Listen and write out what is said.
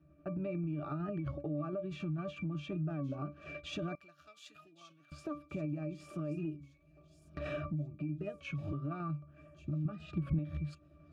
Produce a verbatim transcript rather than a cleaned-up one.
אחד מהם נראה לכאורה לראשונה שמו של בעלה, שרק לאחר שחרורה נחשף כי היה ישראלי. מור גילברט שוחררה ממש לפני חיסון.